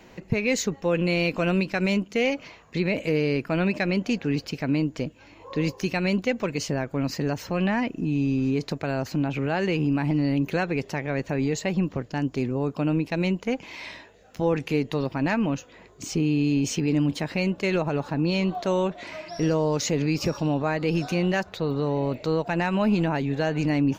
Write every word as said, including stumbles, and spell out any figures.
Despegue supone económicamente, eh, económicamente y turísticamente. Turísticamente porque se da a conocer la zona y esto para las zonas rurales y más en el enclave que está a Cabeza Villosa es importante. Y luego económicamente porque todos ganamos. Si, si viene mucha gente, los alojamientos, los servicios como bares y tiendas, todo, todos ganamos y nos ayuda a dinamizar.